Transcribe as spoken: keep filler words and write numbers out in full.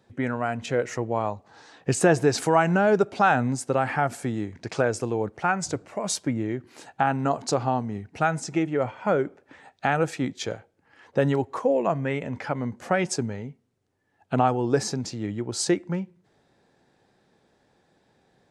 been around church for a while. It says this, "For I know the plans that I have for you, declares the Lord, plans to prosper you and not to harm you, plans to give you a hope and a future. Then you will call on me and come and pray to me, and I will listen to you. You will seek me